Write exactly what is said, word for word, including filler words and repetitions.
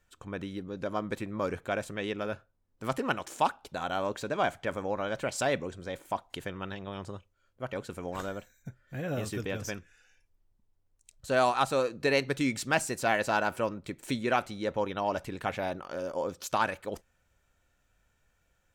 komedi, det var betydligt mörkare som jag gillade. Det var till och med något fuck där också, det var jag förvånad. Jag tror det är Cyborg som säger fuck i filmen en gång och sådär. Det var jag också förvånad över. I en superhjältefilm. Så ja, alltså det rent betygsmässigt så är det så här från typ fyra av tio på originalet till kanske en uh, stark åtta.